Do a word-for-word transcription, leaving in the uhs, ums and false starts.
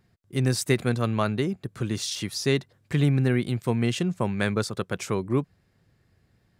In a statement on Monday, the police chief said preliminary information from members of the patrol group